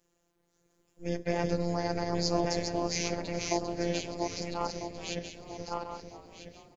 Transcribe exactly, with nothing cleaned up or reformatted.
The abandoned land results in low shifting cultivation, not